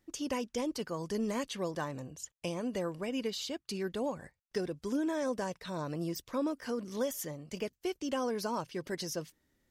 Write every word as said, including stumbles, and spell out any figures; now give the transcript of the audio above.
guaranteed identical to natural diamonds. And they're ready to ship to your door. Go to Blue Nile dot com and use promo code LISTEN to get fifty dollars off your purchase of